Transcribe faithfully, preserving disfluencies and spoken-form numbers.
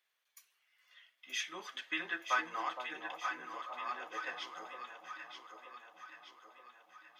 Die Schlucht bildet bei Nordwind einen Nordwind.